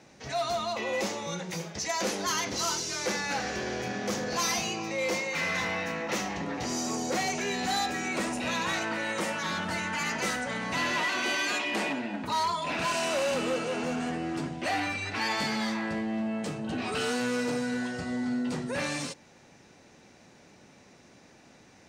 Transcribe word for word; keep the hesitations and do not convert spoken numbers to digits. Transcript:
Just like hunger, lightning, the way he loved me is lightning. I think I got to find all good, baby.